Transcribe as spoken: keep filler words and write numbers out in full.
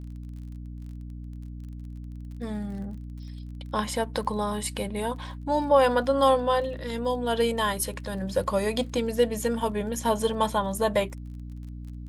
Hımm. Ahşap da kulağa hoş geliyor. Mum boyamada normal, eee, mumları yine aynı şekilde önümüze koyuyor. Gittiğimizde bizim hobimiz hazır masamızda bek